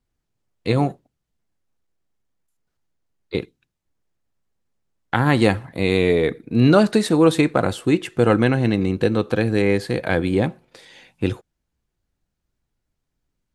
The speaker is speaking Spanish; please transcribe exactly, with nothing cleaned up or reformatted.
Es un... eh, ah, ya. Eh, no estoy seguro si hay para Switch, pero al menos en el Nintendo tres D S había. El